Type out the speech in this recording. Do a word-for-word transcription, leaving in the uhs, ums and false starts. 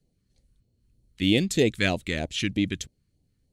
The intake valve gap should be between